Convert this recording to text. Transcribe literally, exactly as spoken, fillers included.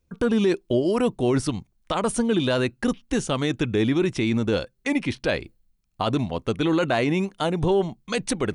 ഹോട്ടലിലെ ഓരോ കോഴ്സും തടസ്സങ്ങളില്ലാതെ കൃത്യസമയത്ത് ഡെലിവറി ചെയ്യുന്നത് എനിക്കിഷ്ടായി. അത് മൊത്തത്തിലുള്ള ഡൈനിംഗ് അനുഭവം മെച്ചപ്പെടുത്തി.